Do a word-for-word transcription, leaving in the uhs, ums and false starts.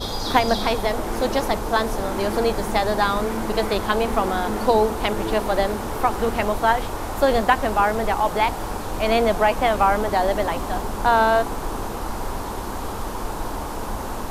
climatize them. So just like plants, you know, they also need to settle down because they come in from a cold temperature for them. Frogs do camouflage. So in a dark environment, they're all black, and then in a brighter environment, they're a little bit lighter. Uh,